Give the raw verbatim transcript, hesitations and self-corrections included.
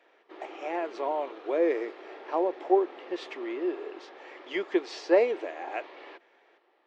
hands-on way how important history is. You can say that,